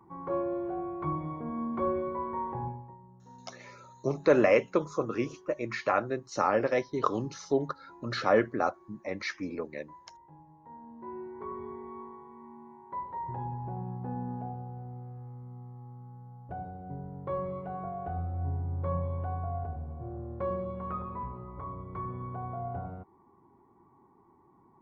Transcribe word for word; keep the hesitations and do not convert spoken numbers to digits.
Unter Leitung von Richter entstanden zahlreiche Rundfunk- und Schallplatteneinspielungen.